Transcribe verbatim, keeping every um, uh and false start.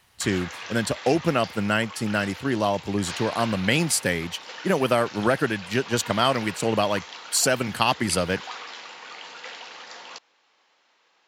to, and then to open up the nineteen ninety-three Lollapalooza tour on the main stage, you know, with our record had j- just come out and we'd sold about like seven copies of it.